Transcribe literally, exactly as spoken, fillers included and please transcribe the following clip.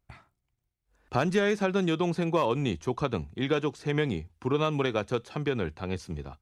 반지하에 살던 여동생과 언니, 조카 등 일가족 세 명이 불어난 물에 갇혀 참변을 당했습니다.